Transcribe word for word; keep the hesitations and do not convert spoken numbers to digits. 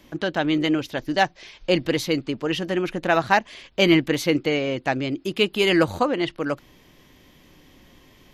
también de nuestra ciudad, el presente, y por eso tenemos que trabajar en el presente también. ¿Y qué quieren los jóvenes? Pues lo